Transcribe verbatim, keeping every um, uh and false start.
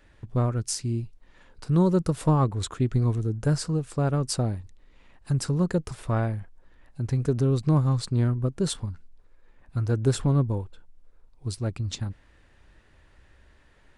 out at sea, to know that the fog was creeping over the desolate flat outside, and to look at the fire and think that there was no house near but this one, and that this one a boat, was like enchantment.